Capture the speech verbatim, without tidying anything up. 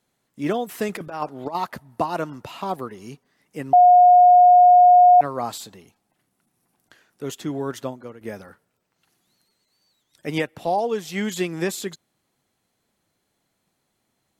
You don't think about rock bottom poverty in generosity. Those two words don't go together. And yet Paul is using this